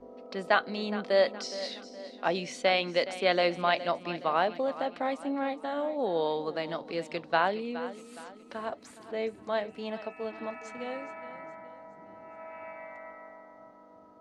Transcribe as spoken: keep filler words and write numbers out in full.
Does that mean that, are you saying that C L Os might not be viable if they're pricing right now, or will they not be as good value as perhaps they might have been a couple of months ago?